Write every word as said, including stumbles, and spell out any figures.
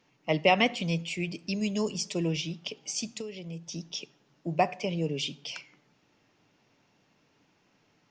Elles permettent une étude immunohistologique, cytogénétique ou bactériologique.